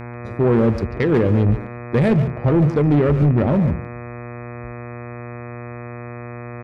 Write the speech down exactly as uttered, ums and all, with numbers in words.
four yards to carry. I mean, they had one hundred seventy yards in the ground.